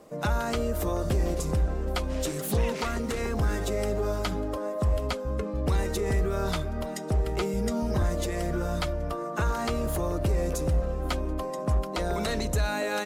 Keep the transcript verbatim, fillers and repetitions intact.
I forget it. Chifu kwande mwachedwa, mwachedwa, inu mwachedwa. I forget it. Yeah. Unanitaya